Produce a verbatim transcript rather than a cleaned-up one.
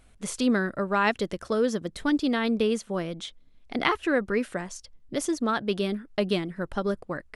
The steamer arrived at the close of a twenty-nine days voyage, and after a brief rest, Missus Mott began again her public work.